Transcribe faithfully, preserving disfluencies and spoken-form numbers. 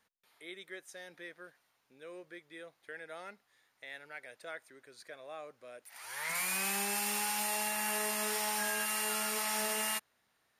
eighty grit sandpaper, no big deal. Turn it on, and I'm not going to talk through it because it's kind of loud, but